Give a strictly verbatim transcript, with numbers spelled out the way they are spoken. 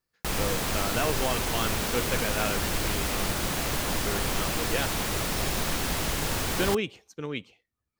So uh, that was a lot of fun. Go check that out. Um, but yeah, it's been a week. It's been a week.